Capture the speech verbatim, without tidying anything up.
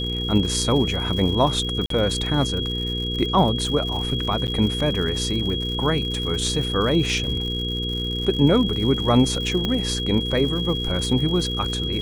and the soldier having lost the first hazard, the odds were offered by the Confederacy with great vociferation. But nobody would run such a risk in favour of a person who was utterly